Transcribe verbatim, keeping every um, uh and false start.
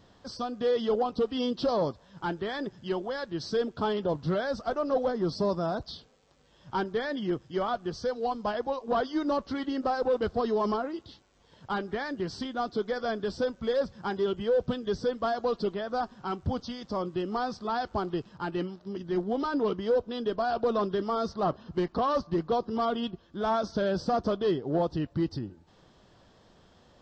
Sunday you want to be in church, and then you wear the same kind of dress. I don't know where you saw that. And then you, you have the same one Bible. Were you not reading Bible before you were married? And then they sit down together in the same place, and they'll be opening the same Bible together and put it on the man's lap, and the and the, the woman will be opening the Bible on the man's lap because they got married last uh, Saturday. What a pity.